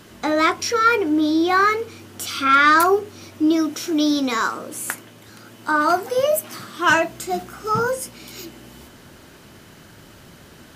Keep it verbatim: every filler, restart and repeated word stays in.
electron, muon, tau, neutrinos. All these particles